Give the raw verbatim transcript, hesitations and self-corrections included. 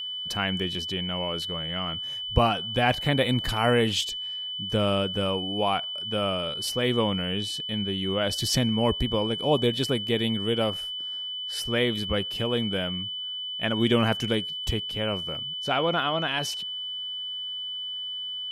time they just didn't know what was going on. But that kind of encouraged the the the slave owners in the U S to send more people. Like, oh, they're just like getting rid of slaves by killing them, and we don't have to like take care of them. So I wanna I wanna ask,